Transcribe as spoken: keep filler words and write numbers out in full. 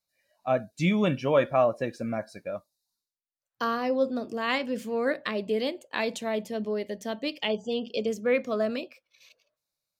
Uh, do you enjoy politics in Mexico? I will not lie, before I didn't. I tried to avoid the topic. I think it is very polemic.